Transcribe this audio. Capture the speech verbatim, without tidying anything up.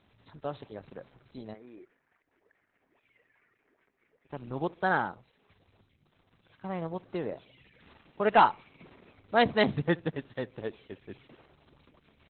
ちゃんと合わせた気がする。いいね、いい。多分登ったな。つかない登ってるで。これか。ナイスナイスナイスナイスナイスナイスナイス。